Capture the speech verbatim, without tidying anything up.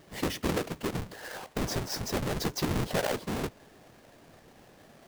vier Spieler gegeben. Und sonst, sonst werden wir unser Ziel nicht erreichen.